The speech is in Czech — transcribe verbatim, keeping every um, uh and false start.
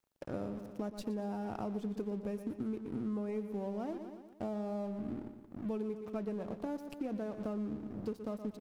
vtlačená, alebo že by to bolo bez m- mojej vôle. Um, boli mi kladené otázky a dal, dal, dostala som